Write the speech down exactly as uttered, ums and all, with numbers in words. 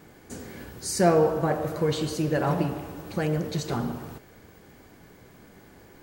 So, but of course you see that I'll be playing them just on